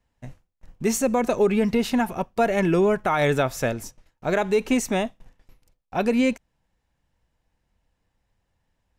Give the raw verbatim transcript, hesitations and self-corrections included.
This is about the orientation of upper and lower tyres of sales. अगर आप देखें इसमें, अगर ये